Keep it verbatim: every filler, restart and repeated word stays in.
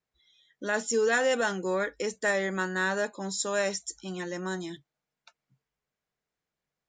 La ciudad de Bangor está hermanada con Soest en Alemania.